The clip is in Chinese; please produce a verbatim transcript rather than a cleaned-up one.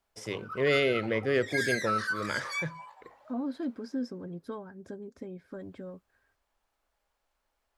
行，因为每个月固定工资嘛。哦，所以不是什么你做完这个这一份就